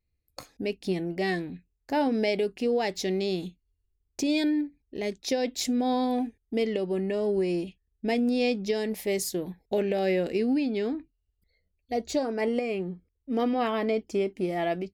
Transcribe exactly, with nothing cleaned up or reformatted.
me kin gang, ka omedo ki waco ni tin lacoc mo me lobo Norway ma nyinge John Feso oloyo i winyo laco maleng ma mwakane tye pyera abicel